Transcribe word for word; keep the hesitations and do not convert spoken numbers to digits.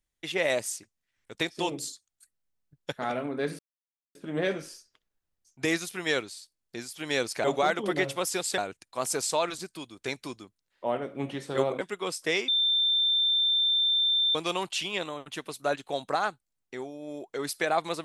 G S. Eu tenho Sim. todos, Caramba, desde os primeiros? desde os primeiros. Desde os primeiros, cara. Eu Então, com guardo tudo, porque, tipo né? assim, eu sei, cara, com acessórios e tudo, tem tudo. Olha, um disso Eu eu... sempre gostei. Quando eu não tinha, não tinha possibilidade de comprar, eu, eu esperava mais ou